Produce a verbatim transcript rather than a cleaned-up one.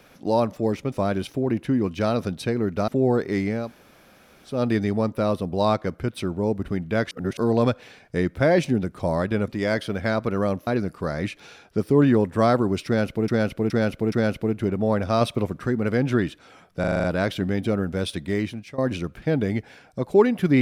Law enforcement find his forty-two-year-old Jonathan Taylor died at four a.m. Sunday in the one thousand block of Pitzer Road between Dexter and Earlham. A passenger in the car identified the accident happened around five in the crash. The thirty-year-old driver was transported, transported, transported, transported to a Des Moines hospital for treatment of injuries. That accident remains under investigation. Charges are pending. According to the